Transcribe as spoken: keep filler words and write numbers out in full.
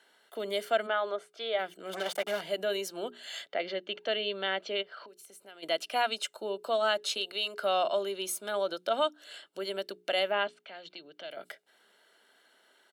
ku neformálnosti a možno až takého hedonizmu. Takže tí, ktorí máte chuť si s nami dať kávičku, koláčik, vínko, olivy, smelo do toho, budeme tu pre vás každý útorok.